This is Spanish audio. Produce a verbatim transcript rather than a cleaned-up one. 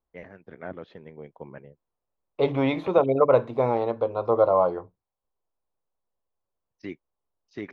es entrenarlo sin ningún inconveniente. El jiu-jitsu también lo practican allá en el Bernardo Caraballo. Sí, sí,